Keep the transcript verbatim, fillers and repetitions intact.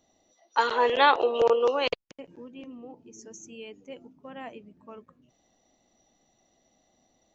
ahana umuntu wese uri mu isosiyete ukora ibikorwa